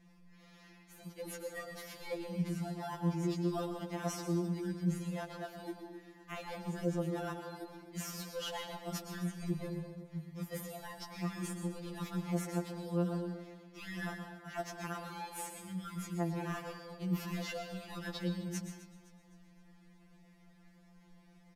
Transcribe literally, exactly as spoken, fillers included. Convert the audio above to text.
Es sind insgesamt vier ähnliche Soldaten, die sich nur auf der Astronomie und im Sia treffen. Einer dieser Soldaten ist zugeschaltet aus Brasilien. Es ist jemand, der heißt Domenico von Pescatore. Der hat damals in den neunziger Jahren in Fallschirmjäger unterrichtet.